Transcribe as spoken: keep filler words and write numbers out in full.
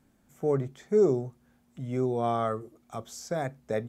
forty-two, you are upset that